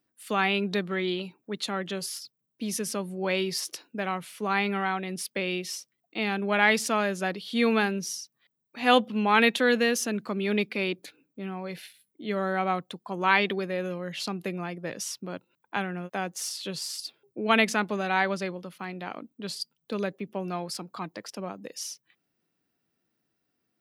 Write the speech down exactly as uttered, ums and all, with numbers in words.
flying debris, which are just pieces of waste that are flying around in space. And what I saw is that humans help monitor this and communicate, you know, if you're about to collide with it or something like this. But I don't know, that's just one example that I was able to find out, just to let people know some context about this.